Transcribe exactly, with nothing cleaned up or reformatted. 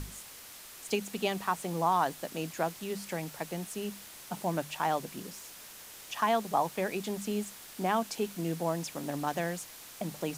States began passing laws that made drug use during pregnancy a form of child abuse. Child welfare agencies now take newborns from their mothers and place